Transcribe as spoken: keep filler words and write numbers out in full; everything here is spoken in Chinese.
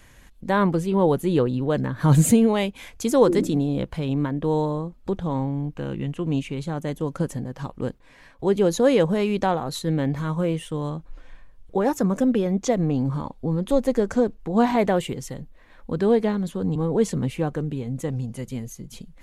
当然不是因为我自己有疑问啊，好，是因为其实我这几年也陪蛮多不同的原住民学校在做课程的讨论。我有时候也会遇到老师们，他会说我要怎么跟别人证明哈，我们做这个课不会害到学生，我都会跟他们说，你们为什么需要跟别人证明这件事情？